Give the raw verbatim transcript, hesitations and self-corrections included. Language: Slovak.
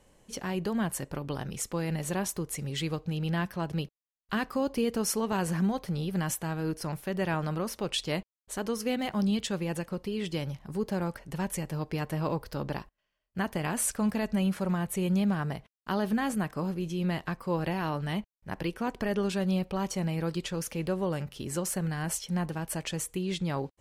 Aj domáce problémy spojené s rastúcimi životnými nákladmi. Ako tieto slová zhmotní v nastávajúcom federálnom rozpočte, sa dozvieme o niečo viac ako týždeň, v útorok dvadsiateho piateho októbra. Na teraz konkrétne informácie nemáme, ale v náznakoch vidíme ako reálne napríklad predĺženie platenej rodičovskej dovolenky z osemnásť na dvadsaťšesť týždňov,